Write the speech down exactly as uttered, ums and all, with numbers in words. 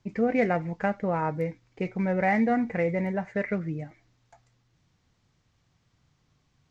Tori è l'avvocato Abe, che come Brandon crede nella ferrovia.